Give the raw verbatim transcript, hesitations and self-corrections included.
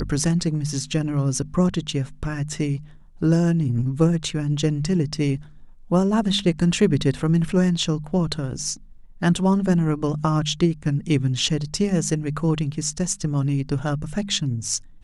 representing Missus General as a prodigy of piety, learning, virtue, and gentility, were lavishly contributed from influential quarters, and one venerable archdeacon even shed tears in recording his testimony to her perfections,